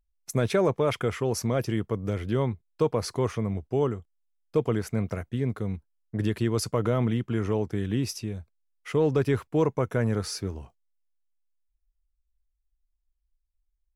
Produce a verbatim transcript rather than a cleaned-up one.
Сначала Пашка шел с матерью под дождем то по скошенному полю, то по лесным тропинкам, где к его сапогам липли желтые листья, шел до тех пор, пока не рассвело.